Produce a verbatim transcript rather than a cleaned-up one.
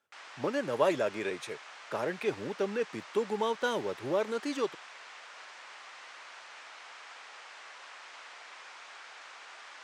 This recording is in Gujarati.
મને નવાઈ લાગી રહી છે, કારણ કે હું તમને પિત્તો ગુમાવતા વધુ વાર નથી જોતો.